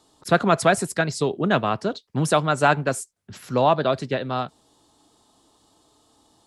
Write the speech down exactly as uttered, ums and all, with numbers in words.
zwei Komma zwei ist jetzt gar nicht so unerwartet. Man muss ja auch mal sagen, dass Floor bedeutet ja immer